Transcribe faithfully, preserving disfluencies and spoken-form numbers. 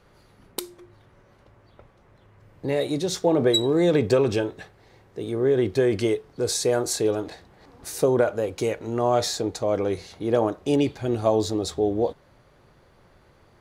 Now you just want to be really diligent that you really do get the sound sealant filled up that gap nice and tidily. You don't want any pinholes in this wall. What